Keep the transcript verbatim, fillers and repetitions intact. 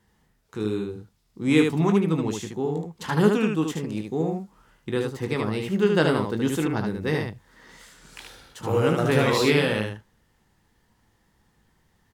그 위에 부모님도 모시고 자녀들도 챙기고 이래서 되게 많이 힘들다는 어떤 뉴스를 봤는데 저는 그래요. 예.